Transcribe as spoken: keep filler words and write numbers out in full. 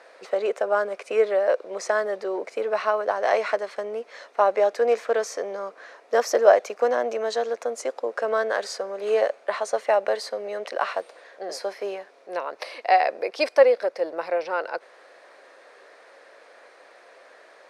الفريق تبعنا كتير مساند وكتير بحاول على أي حدا فني، فبيعطوني الفرص إنه بنفس الوقت يكون عندي مجال للتنسيق وكمان أرسم، واللي هي رح أصفي على برسم يوم الأحد بالصوفية. نعم. كيف طريقة المهرجان؟